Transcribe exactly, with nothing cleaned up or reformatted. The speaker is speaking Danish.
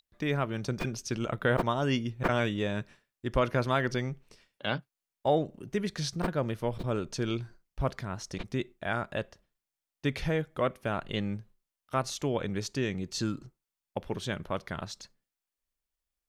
Det har vi en tendens til at gøre meget i her i, uh, i podcast marketing. Ja. Og det vi skal snakke om i forhold til podcasting, det er, at det kan godt være en ret stor investering i tid at producere en podcast.